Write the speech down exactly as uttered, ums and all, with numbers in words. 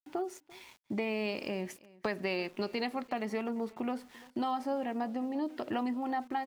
de, eh, pues de no tiene fortalecidos los músculos, no vas a durar más de un minuto. Lo mismo una plancha.